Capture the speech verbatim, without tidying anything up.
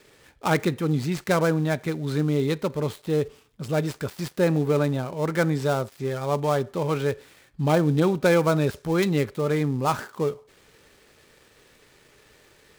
Aj keď oni získavajú nejaké územie, je to proste z hľadiska systému velenia, organizácie, alebo aj toho, že majú neutajované spojenie, ktoré im ľahko